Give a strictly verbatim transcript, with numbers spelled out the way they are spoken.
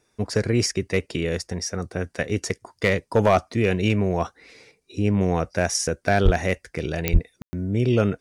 tutkimuksen riskitekijöistä, niin sanotaan, että itse kokee kovaa työn imua, imua tässä tällä hetkellä, niin milloin